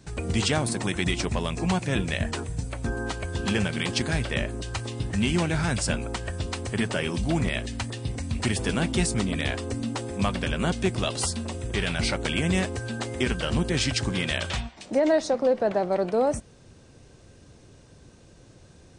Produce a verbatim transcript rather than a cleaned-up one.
Didžiausią klaipėdiečių palankumą pelnė Lina Grinčikaitė, Nijolė Hansen, Rita Ilgūnė, Kristina Kesmininė, Magdalena Piklaps, Irena Šakalienė ir Danutė Žičkuvienė. Dienraščio Klaipėda vardu